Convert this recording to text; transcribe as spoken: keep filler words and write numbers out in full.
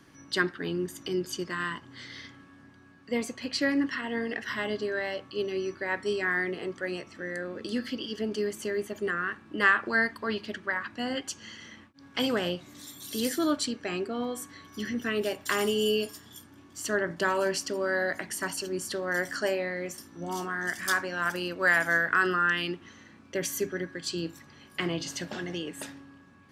jump rings into that. There's a picture in the pattern of how to do it. You know, you grab the yarn and bring it through. You could even do a series of knot, knot work, or you could wrap it. Anyway, these little cheap bangles you can find at any sort of dollar store, accessory store, Claire's, Walmart, Hobby Lobby, wherever, online. They're super duper cheap, and I just took one of these.